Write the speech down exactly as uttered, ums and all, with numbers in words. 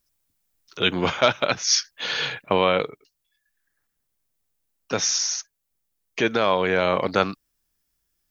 irgendwas. Aber das, genau, ja. Und dann